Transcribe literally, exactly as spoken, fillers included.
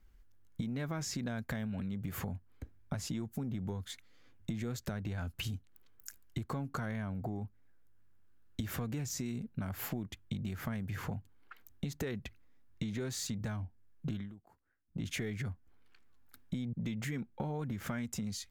e never see that kind money before. As he open the box, he just start dey happy. He come carry am go. He forget say na food he dey find before. Instead, he just sit down, dey look the treasure. He dey dream all the fine things